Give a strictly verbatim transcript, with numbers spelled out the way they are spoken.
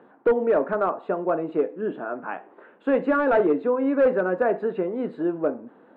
都没有看到相关的一些日程安排，所以接下来也就意味着呢，在之前一直稳